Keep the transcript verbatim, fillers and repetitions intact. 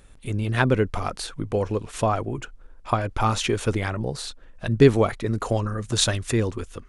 In the inhabited parts, we bought a little firewood, hired pasture for the animals, and bivouacked in the corner of the same field with them.